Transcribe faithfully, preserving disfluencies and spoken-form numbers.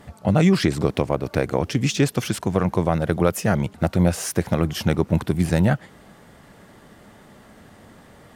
Ona już jest gotowa do tego. Oczywiście jest to wszystko warunkowane regulacjami, natomiast z technologicznego punktu widzenia